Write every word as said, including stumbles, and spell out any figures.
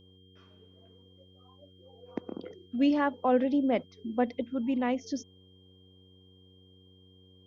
We have already met, but it would be nice to.